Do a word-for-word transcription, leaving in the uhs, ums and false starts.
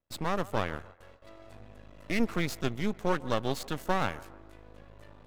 Modifier. Increase the viewport levels to five.